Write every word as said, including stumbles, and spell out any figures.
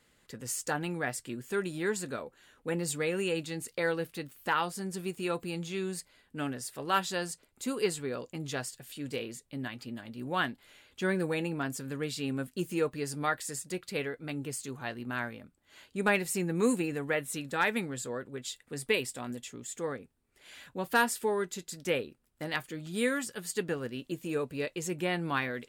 to the stunning rescue thirty years ago when Israeli agents airlifted thousands of Ethiopian Jews, known as falashas, to Israel in just a few days in nineteen ninety-one, during the waning months of the regime of Ethiopia's Marxist dictator Mengistu Haile Mariam. You might have seen the movie The Red Sea Diving Resort, which was based on the true story. Well, fast forward to today, and after years of stability, Ethiopia is again mired